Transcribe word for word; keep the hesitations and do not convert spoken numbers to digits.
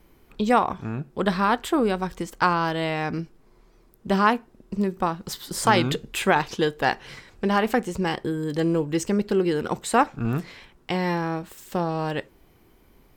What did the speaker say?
Ja, mm. och det här tror jag faktiskt är eh, det här, nu bara sidetrack mm. lite, men det här är faktiskt med i den nordiska mytologin också. Mm. Eh, för